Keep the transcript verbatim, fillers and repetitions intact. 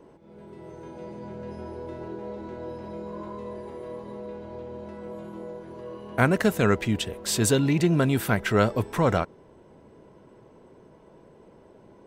Anika Therapeutics is a leading manufacturer of products